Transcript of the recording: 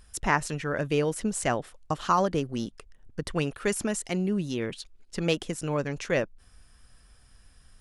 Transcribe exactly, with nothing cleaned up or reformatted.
passenger avails himself of holiday week between Christmas and New Year's to make his northern trip.